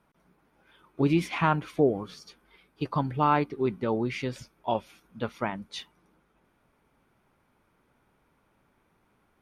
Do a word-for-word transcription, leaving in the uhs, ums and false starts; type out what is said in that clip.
With his hand forced, he complied with the wishes of the French.